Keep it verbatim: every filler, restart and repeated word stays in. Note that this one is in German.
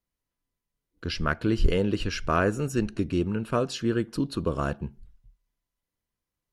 Geschmacklich ähnliche Speisen sind gegebenenfalls schwierig zuzubereiten.